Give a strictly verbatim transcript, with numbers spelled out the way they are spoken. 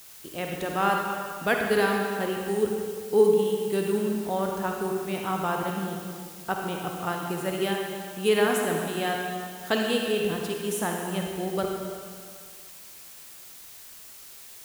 Abbott آباد، but gram, ہری پور، اوگی، گدون اور تھاکوٹ میں آباد رہیں۔ اپنے افعال کے ذریعہ یہ راز لمحیات خلیے کے ڈھانچے کی سالمیت کو بر